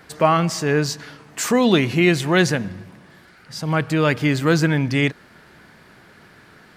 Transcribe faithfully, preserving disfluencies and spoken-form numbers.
response is, truly, he is risen. Some might do like, he is risen indeed.